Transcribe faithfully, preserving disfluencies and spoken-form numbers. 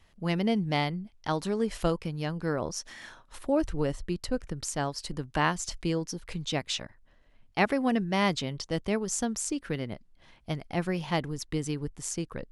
Women and men, elderly folk and young girls, forthwith betook themselves to the vast fields of conjecture. Everyone imagined that there was some secret in it, and every head was busy with the secret.